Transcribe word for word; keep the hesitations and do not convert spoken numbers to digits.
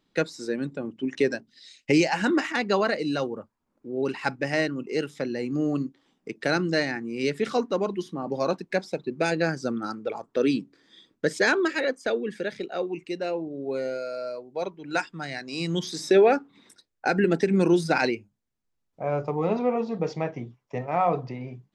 كبسة زي ما انت بتقول كده. هي اهم حاجة ورق اللورة والحبهان والقرفة الليمون، الكلام ده يعني. هي في خلطة برضو اسمها بهارات الكبسة بتتباع جاهزة من عند العطارين. بس اهم حاجة تسوي الفراخ الاول كده و... وبرضو اللحمة يعني ايه نص سوا قبل ما ترمي الرز عليها. آه طب بالنسبة للرز البسمتي تنقعه قد إيه؟